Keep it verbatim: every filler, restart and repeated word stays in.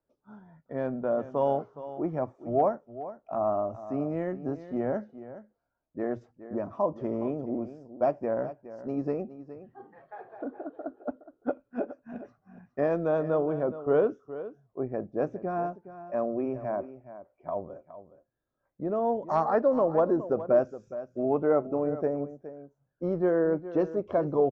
And uh, so we have four uh, seniors this year. There's Liang Haoting, who's back there sneezing. And then uh, we have Chris, we have Jessica, and we have Calvin. You know, uh, I don't know what is the best order of doing things. Either Jessica go